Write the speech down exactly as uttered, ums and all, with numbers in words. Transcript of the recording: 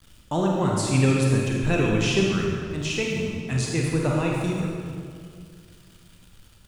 All at once he noticed that Geppetto was shivering and shaking as if with a high fever.